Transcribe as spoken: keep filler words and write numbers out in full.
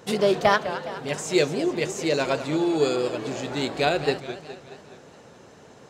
Judaïka. Merci à vous, merci à la radio, euh, Radio Judaïka d'être